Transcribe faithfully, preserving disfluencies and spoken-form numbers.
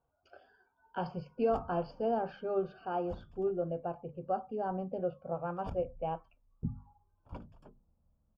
Asistió al Cedar Shoals High School donde participó activamente en los programas de teatro.